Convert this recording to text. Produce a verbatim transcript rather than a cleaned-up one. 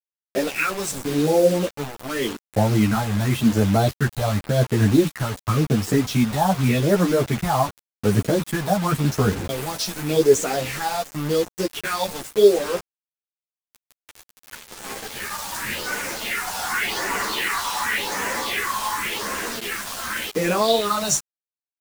And I was blown away. Former United Nations ambassador Sally Kraft introduced Coach Pope and said she doubted he had ever milked a cow, but the coach said that wasn't true. I want you to know this. I have milked a cow before. In all honesty,